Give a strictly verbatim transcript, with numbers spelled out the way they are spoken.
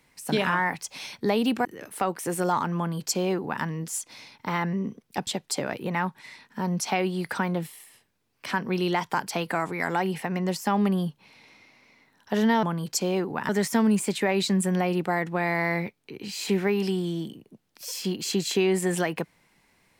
and yeah. art. Ladybird focuses a lot on money too, and um, a chip to it, you know, and how you kind of can't really let that take over your life. I mean, there's so many, I don't know, money too. There's so many situations in Ladybird where she really, she she chooses like a